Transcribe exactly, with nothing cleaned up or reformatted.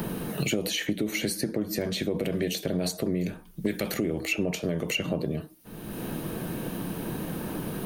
że od świtu wszyscy policjanci w obrębie czternastu mil wypatrują przemoczonego przechodnia.